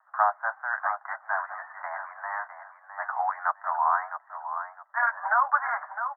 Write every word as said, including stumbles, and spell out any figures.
processor. I didn't. I was just standing there, like holding up the line, up the line. Dude, nobody, nobody.